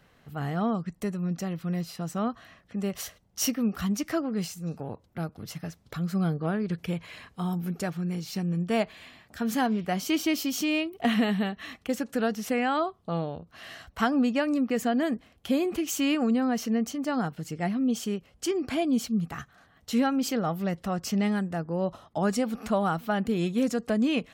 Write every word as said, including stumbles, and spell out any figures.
봐요. 그때도 문자를 보내주셔서. 근데 지금 간직하고 계시는 거라고 제가 방송한 걸 이렇게 어, 문자 보내주셨는데 감사합니다. 시시시싱 계속 들어주세요. 어. 박미경님께서는 개인 택시 운영하시는 친정아버지가 현미 씨 찐 팬이십니다. 주현미 씨 러브레터 진행한다고 어제부터 아빠한테 얘기해줬더니